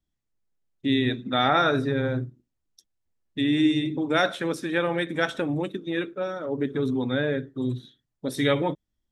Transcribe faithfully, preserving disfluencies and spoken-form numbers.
que da Ásia. E o gacha, você geralmente gasta muito dinheiro para obter os bonecos, conseguir alguma